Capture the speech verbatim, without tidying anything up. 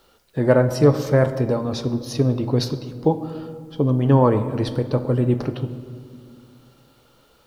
Le garanzie offerte da una soluzione di questo tipo sono minori rispetto a quelle dei prototipi.